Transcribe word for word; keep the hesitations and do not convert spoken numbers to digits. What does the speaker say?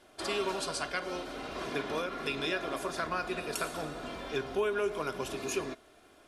Vamos a sacarlo del poder de inmediato. La Fuerza Armada tiene que estar con el pueblo y con la Constitución.